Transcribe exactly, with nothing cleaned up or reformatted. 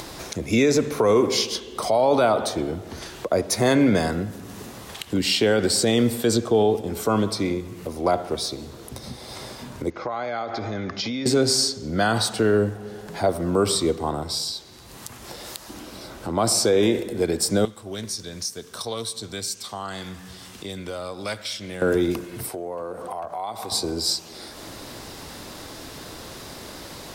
And he is approached, called out to, by ten men who share the same physical infirmity of leprosy. And they cry out to him, "Jesus, Master, have mercy upon us." I must say that it's no coincidence that close to this time in the lectionary for our offices,